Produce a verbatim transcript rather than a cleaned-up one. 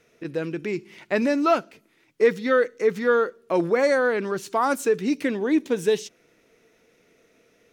them to be. And then look, if you're if you're aware and responsive, he can reposition